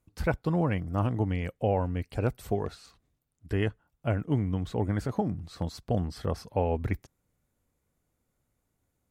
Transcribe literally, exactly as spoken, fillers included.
trettonåring när han går med i Army Cadet Force. Det är en ungdomsorganisation som sponsras av Britt